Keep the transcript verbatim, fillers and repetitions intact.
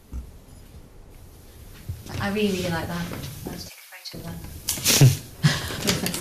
I really, really like that. I'll just take a photo of that.